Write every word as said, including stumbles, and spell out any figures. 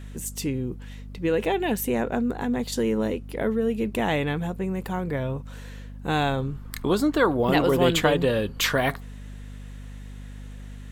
to to be like, oh no, see, I'm I'm actually like a really good guy and I'm helping the Congo. Um, Wasn't there one where they one tried thing. to track